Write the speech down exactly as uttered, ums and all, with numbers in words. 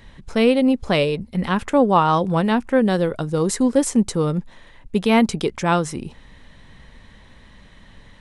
He played and he played, and after a while, one after another of those who listened to him began to get drowsy.